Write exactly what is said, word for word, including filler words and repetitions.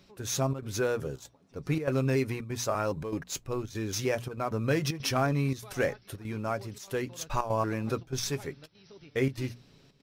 To some observers, the P L A Navy missile boats poses yet another major Chinese threat to the United States power in the Pacific. eighty